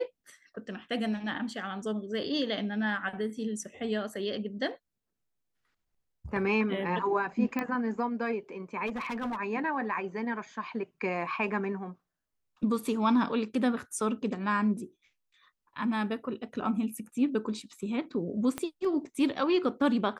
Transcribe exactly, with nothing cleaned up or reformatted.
كنت محتاجة ان انا امشي على نظام غذائي لان انا عادتي الصحية سيئة جدا. تمام. آه، آه، بس هو في كذا نظام دايت، انت عايزة حاجة معينة ولا عايزاني ارشح لك آه، حاجة منهم؟ بصي، هو انا هقول لك كده باختصار كده اللي عندي. انا باكل اكل ان هيلث كتير، باكل شيبسيهات وبصي وكتير قوي، كتري بقى